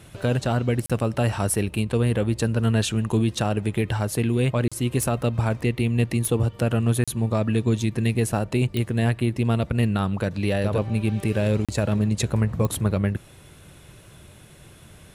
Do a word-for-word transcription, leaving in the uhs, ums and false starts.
कर चार बड़ी सफलताएं हासिल की। तो वहीं रविचंद्रन अश्विन को भी चार विकेट हासिल हुए और इसी के साथ अब भारतीय टीम ने तीन सौ बहत्तर रनों से इस मुकाबले को जीतने के साथ ही एक नया कीर्तिमान अपने नाम कर लिया है। आप अपनी कीमती राय और विचार हमें नीचे कमेंट बॉक्स में कमेंट